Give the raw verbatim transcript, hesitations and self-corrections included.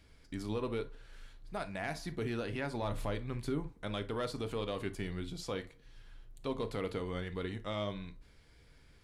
He's a little bit, he's not nasty, but he like he has a lot of fight in him too. And like the rest of the Philadelphia team is just like they'll go toe to toe with anybody. Um,